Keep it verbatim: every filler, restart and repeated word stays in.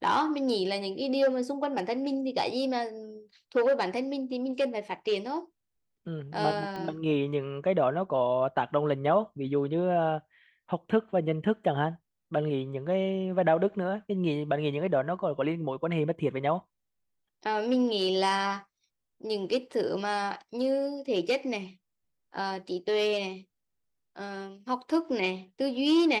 Đó, mình nghĩ là những cái điều mà xung quanh bản thân mình thì cái gì mà thuộc về bản thân mình thì mình cần phải phát triển thôi. Ừ, mà ờ, mình nghĩ những cái đó nó có tác động lẫn nhau, ví dụ như uh, học thức và nhận thức chẳng hạn. Bạn nghĩ những cái và đạo đức nữa, mình nghĩ bạn nghĩ những cái đó nó có có liên mối quan hệ mật thiết với nhau? à, mình nghĩ là những cái thứ mà như thể chất này, uh, trí tuệ này, uh, học thức này, tư duy này,